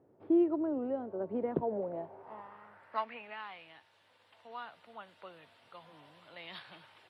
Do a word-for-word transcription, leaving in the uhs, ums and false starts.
พี่ก็ไม่รู้เรื่องแต่พี่ได้ข้อมูลไงร้องเพลงได้อย่างเงี้ยเพราะว่าพวกมันเปิดกระหูอะไรเงี้ย